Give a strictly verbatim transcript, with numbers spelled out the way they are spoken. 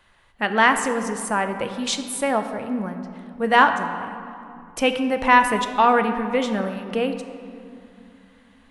At last it was decided that he should sail for England without delay, taking the passage already provisionally engaged.